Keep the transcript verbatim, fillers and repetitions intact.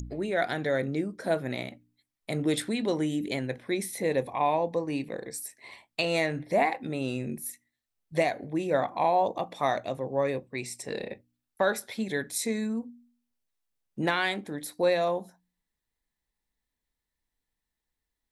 we are under a new covenant in which we believe in the priesthood of all believers. And that means that we are all a part of a royal priesthood. First Peter two, nine through twelve.